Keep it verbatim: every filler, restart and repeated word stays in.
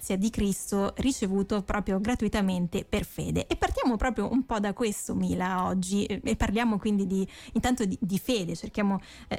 di Cristo ricevuto proprio gratuitamente per fede. E partiamo proprio un po' da questo, Mila, oggi, e parliamo quindi di intanto di, di fede, cerchiamo eh,